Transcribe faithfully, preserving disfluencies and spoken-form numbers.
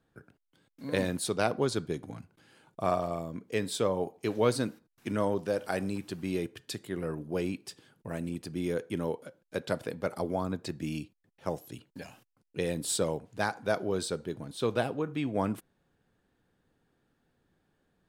Mm. And so that was a big one. Um, and so it wasn't, you know, that I need to be a particular weight or I need to be a, you know, a type of thing, but I wanted to be healthy. Yeah. And so that, that was a big one. So that would be one.